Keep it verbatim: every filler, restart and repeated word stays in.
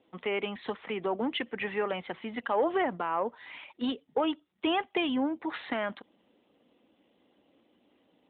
terem sofrido algum tipo de violência física ou verbal e oitenta e um por cento